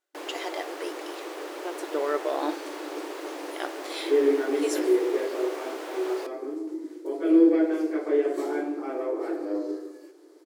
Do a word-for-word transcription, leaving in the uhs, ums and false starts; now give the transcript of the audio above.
which I had to have a baby. That's adorable. Yeah. He's